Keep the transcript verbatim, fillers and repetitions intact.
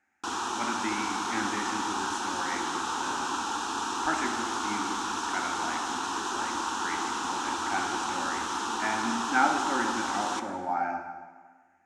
One of the ambitions of this story was that partially perceived as kind of like this like crazy kind of a story. And now the story's been out for a while.